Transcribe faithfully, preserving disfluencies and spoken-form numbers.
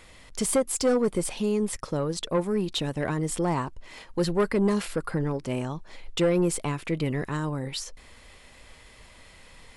To sit still with his hands closed over each other on his lap was work enough for Colonel Dale during his after-dinner hours.